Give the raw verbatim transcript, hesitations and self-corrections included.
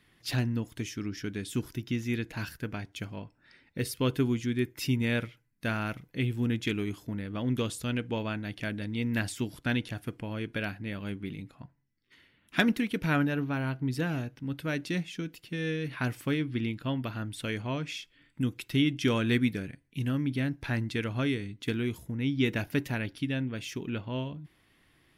چند نقطه شروع شده، سوختگی زیر تخت بچه ها، اثبات وجود تینر در ایوون جلوی خونه و اون داستان باور نکردنی نسوختن کف پاهای برهنه آقای ویلینگهام. همینطوری که پرونده رو ورق میزد متوجه شد که حرفای ویلینگهام و همسایه‌هاش نکته جالبی داره. اینا میگن پنجره‌های جلوی خونه یه دفعه ترکیدن و شعله‌ها